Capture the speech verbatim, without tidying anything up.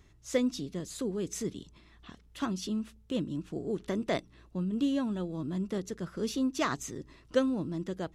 升级的数位治理、创新便民服务等等，我们利用了我们的这个核心价值跟我们这个